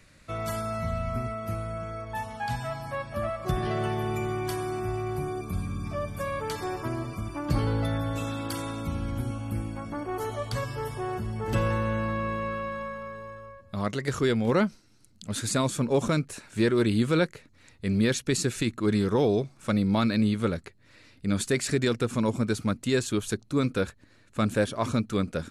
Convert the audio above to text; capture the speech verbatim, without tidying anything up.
Hartlike goeiemôre. Ons gesels vanoggend weer oor die huwelik en meer spesifiek oor die rol van die man in die huwelik. En ons teksgedeelte vanoggend is Matteus hoofstuk twintig van vers agt en twintig.